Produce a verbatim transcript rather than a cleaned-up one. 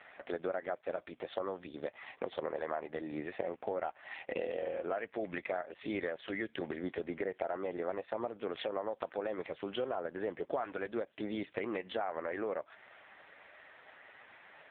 Le due ragazze rapite sono vive, non sono nelle mani dell'ISIS. E ancora eh, la Repubblica Siria su YouTube, il video di Greta Ramelli e Vanessa Marzullo, c'è una nota polemica sul giornale, ad esempio quando le due attiviste inneggiavano ai loro